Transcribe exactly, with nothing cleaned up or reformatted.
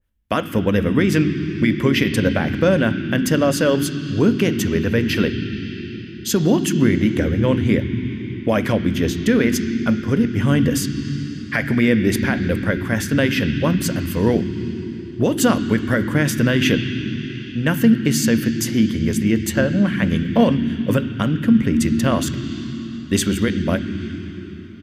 But for whatever reason, we push it to the back burner and tell ourselves we'll get to it eventually. So what's really going on here? Why can't we just do it and put it behind us? How can we end this pattern of procrastination once and for all? What's up with procrastination? Nothing is so fatiguing as the eternal hanging on of an uncompleted task. This was written by